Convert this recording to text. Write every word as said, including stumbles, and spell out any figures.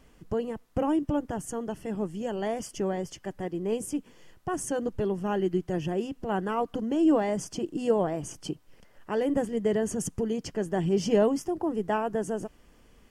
põe a pró-implantação da Ferrovia Leste-Oeste Catarinense, passando pelo Vale do Itajaí, Planalto, Meio-Oeste e Oeste. Além das lideranças políticas da região, estão convidadas as